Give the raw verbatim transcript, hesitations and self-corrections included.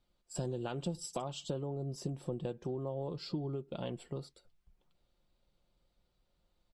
Seine Landschaftsdarstellungen sind von der Donauschule beeinflusst.